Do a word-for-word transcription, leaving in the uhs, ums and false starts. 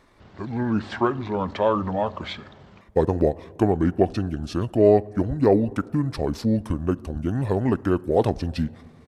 That literally threatens our entire democracy. 拜登話：今日美國正形成一個擁有極端財富、權力同影響力嘅寡頭政治。